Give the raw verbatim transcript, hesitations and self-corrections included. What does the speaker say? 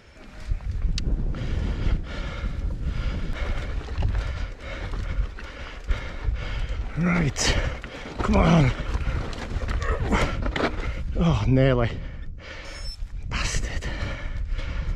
Right, come on. Oh, nearly.